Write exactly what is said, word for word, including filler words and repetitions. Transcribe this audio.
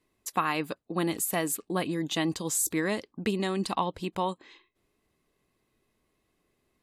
five, when it says, let your gentle spirit be known to all people.